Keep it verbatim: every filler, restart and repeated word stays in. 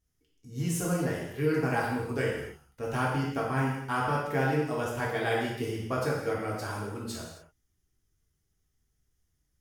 यी सबैलाई ऋणमा राख्नु हुँदैन, तथापि तपाईँ आपतकालीन अवस्थाका लागि केही बचत गर्न चाहनुहुन्छ।